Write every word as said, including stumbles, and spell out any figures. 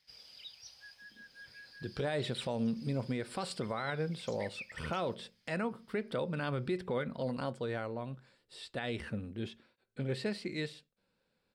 De prijzen van min of meer vaste waarden, zoals goud en ook crypto, met name bitcoin, al een aantal jaar lang stijgen. Dus een recessie is